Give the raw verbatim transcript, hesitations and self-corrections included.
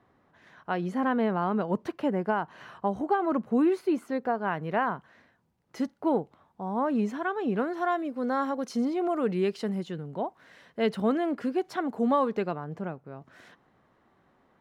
아, 이 사람의 마음에 어떻게 내가 어, 호감으로 보일 수 있을까가 아니라 듣고 어, 이 사람은 이런 사람이구나 하고 진심으로 리액션 해주는 거. 네, 저는 그게 참 고마울 때가 많더라고요.